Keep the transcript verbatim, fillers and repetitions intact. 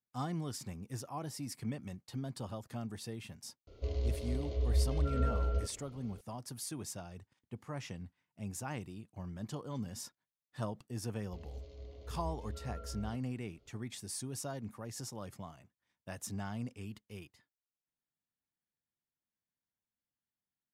I'm Listening is Odyssey's commitment to mental health conversations. If you or someone you know is struggling with thoughts of suicide, depression, anxiety, or mental illness, help is available. Call or text nine eight eight to reach the Suicide and Crisis Lifeline. That's nine eight eight.